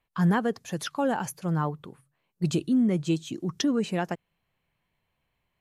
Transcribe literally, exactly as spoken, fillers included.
a nawet przedszkole astronautów, gdzie inne dzieci uczyły się latać